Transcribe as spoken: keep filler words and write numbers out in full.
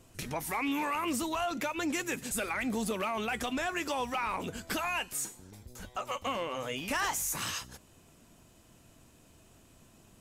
People from around the world, come and get it. The line goes around like a merry-go-round. Cut! Uh, uh, uh, Cut! Yes.